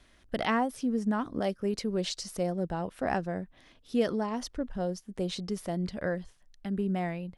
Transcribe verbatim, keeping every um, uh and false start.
But as he was not likely to wish to sail about forever, he at last proposed that they should descend to earth and be married.